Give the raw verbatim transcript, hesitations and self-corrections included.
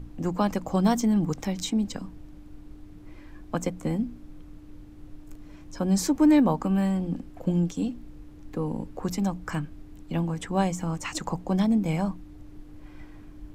누구한테 권하지는 못할 취미죠. 어쨌든 저는 수분을 머금은 공기, 또 고즈넉함 이런 걸 좋아해서 자주 걷곤 하는데요.